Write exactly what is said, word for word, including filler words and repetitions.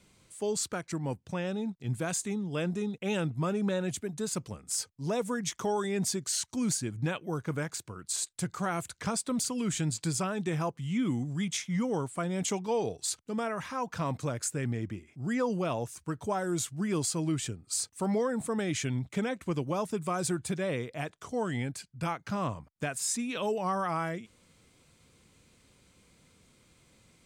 Full spectrum of planning, investing, lending, and money management disciplines. Leverage Corient's exclusive network of experts to craft custom solutions designed to help you reach your financial goals, no matter how complex they may be. Real wealth requires real solutions. For more information, connect with a wealth advisor today at corient dot com. That's C O R I